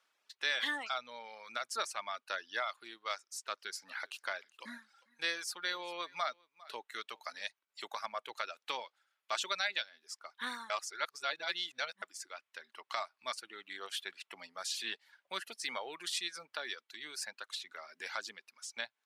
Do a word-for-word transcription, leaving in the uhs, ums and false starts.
で、はい、あの夏はサマータイヤ、冬はスタッドレスに履き替えると、うん、でそれを、まあ、東京とかね横浜とかだと場所がないじゃないですか。ライダーアリーナのサービスがあったりとか、まあ、それを利用している人もいますし、もう一つ今オールシーズンタイヤという選択肢が出始めてますね。